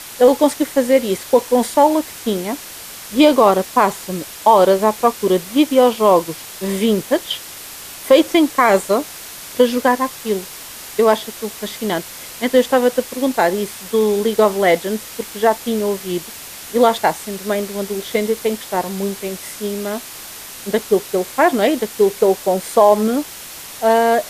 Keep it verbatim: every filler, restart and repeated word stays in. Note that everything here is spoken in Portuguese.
Ele conseguiu fazer isso com a consola que tinha e agora passa-me horas à procura de videojogos vintage, feitos em casa, para jogar aquilo. Eu acho aquilo fascinante. Então eu estava-te a perguntar isso do League of Legends, porque já tinha ouvido, e lá está, sendo mãe de um adolescente, eu tenho que estar muito em cima daquilo que ele faz, não é? Daquilo que ele consome, uh,